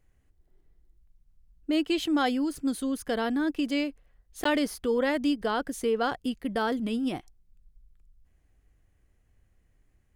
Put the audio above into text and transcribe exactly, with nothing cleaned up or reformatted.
में किश मायूस मसूस करा ना आं की जे साढ़े स्टोरै दी गाह्क सेवा इक डाल नेईं ऐ।